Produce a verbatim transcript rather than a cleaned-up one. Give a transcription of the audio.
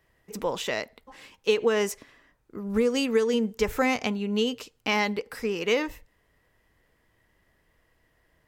It's bullshit. It was really, really different and unique and creative.